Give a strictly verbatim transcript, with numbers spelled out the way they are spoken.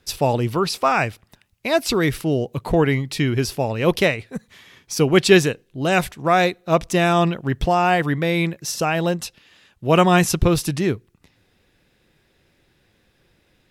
It's folly. Verse five, answer a fool according to his folly. Okay, so which is it? Left, right, up, down, reply, remain silent. What am I supposed to do?